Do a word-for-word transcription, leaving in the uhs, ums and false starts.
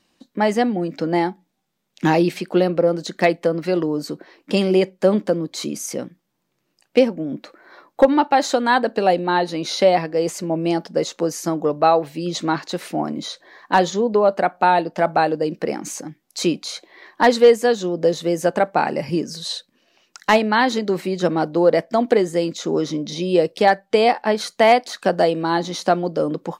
Mas é muito, né? Aí fico lembrando de Caetano Veloso, quem lê tanta notícia. Pergunto, como uma apaixonada pela imagem enxerga esse momento da exposição global via smartphones? Ajuda ou atrapalha o trabalho da imprensa? Tite, às vezes ajuda, às vezes atrapalha, risos. A imagem do vídeo amador é tão presente hoje em dia que até a estética da imagem está mudando por